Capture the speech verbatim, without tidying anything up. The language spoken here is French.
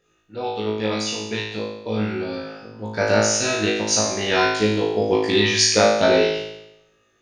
Lors de l'opération Beto al-Muqaddas, les forces armées irakiennes ont reculé jusqu'à Talayeh.